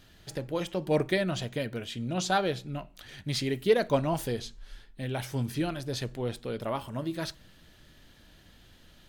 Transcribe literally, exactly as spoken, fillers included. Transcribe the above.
este puesto, ¿por qué? No sé qué. Pero si no sabes, no, ni siquiera conoces eh, las funciones de ese puesto de trabajo, no digas